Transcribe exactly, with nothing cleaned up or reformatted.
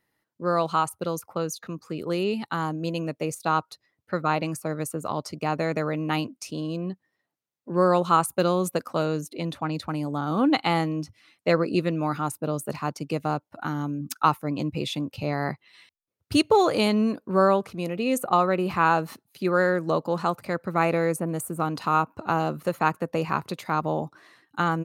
Rural hospitals closed completely, um, meaning that they stopped providing services altogether. There were nineteen rural hospitals that closed in twenty twenty alone, and there were even more hospitals that had to give up um, offering inpatient care. People in rural communities already have fewer local healthcare providers, and this is on top of the fact that they have to travel um,